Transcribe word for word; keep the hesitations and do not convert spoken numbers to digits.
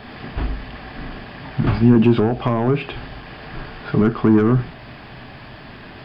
There's the edges all polished, so they're clear.